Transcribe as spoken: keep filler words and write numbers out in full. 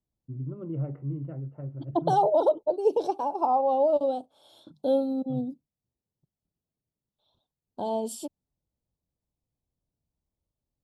你那么厉害，肯定一下就猜出来。我不厉害，好，我问问，嗯嗯，呃，是